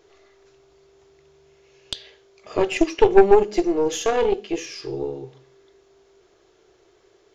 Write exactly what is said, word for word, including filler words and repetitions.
Хочу, чтобы мультик «Малышарики» шел.